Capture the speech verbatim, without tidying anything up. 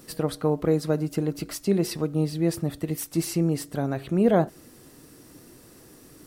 Островского производителя текстиля сегодня известны в тридцати семи странах мира.